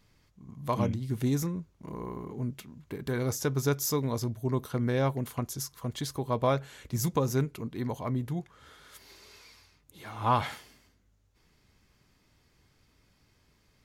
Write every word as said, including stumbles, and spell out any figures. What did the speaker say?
war er mhm. nie gewesen. Und der, der Rest der Besetzung, also Bruno Cremer und Franzis, Francisco Rabal, die super sind und eben auch Amidou. Ja.